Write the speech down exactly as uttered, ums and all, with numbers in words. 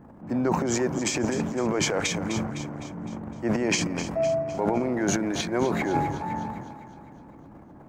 bin dokuz yüz yetmiş yedi yılbaşı akşamı. yedi yaşındayım. Babamın gözünün içine bakıyorum.